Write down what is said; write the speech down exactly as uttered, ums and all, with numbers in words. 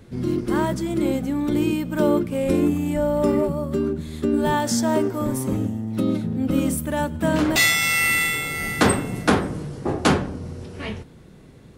Pagine di un libro che io lasciai così distrattamente.